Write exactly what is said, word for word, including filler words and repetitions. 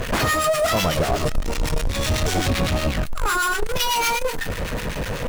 Oh my god. Aw, man.